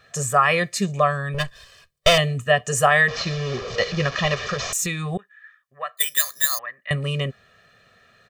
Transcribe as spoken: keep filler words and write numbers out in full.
desire to learn and that desire to, you know, kind of pursue what they don't know and, and lean in.